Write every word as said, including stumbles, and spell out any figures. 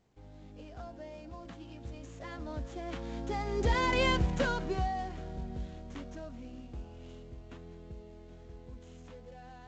I obejmutí při samotě, ten dar je v tobě, ty to víš.